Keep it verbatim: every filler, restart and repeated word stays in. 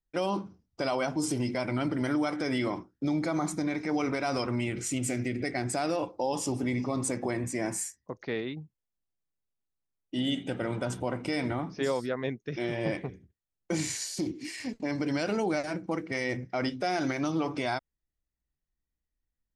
Pero te la voy a justificar, ¿no? En primer lugar te digo, nunca más tener que volver a dormir sin sentirte cansado o sufrir consecuencias. Ok, Y te preguntas por qué, ¿no? sí, obviamente. Eh, en primer lugar, porque ahorita al menos lo que hago